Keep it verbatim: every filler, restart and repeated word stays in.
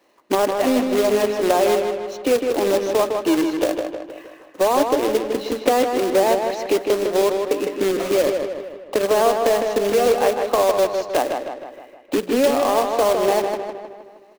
Martin-Brenner's lijn steekt onder zwakdienste. Waar de elektriciteit in werksketten wordt geïgnoreerd, terwijl personeeluitgawes stijgen. Die D A sal net